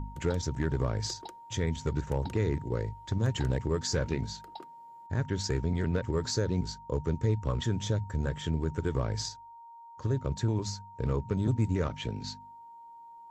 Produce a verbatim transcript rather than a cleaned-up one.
address of your device. Change the default gateway to match your network settings. After saving your network settings, open PayPunch and check connection with the device. Click on Tools, then open U B D Options.